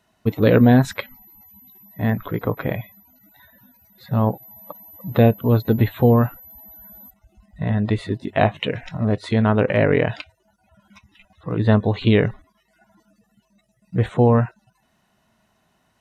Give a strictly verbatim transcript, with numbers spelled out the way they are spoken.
with layer mask and click OK. So that was the before and this is the after. And let's see another area. For example, here. Before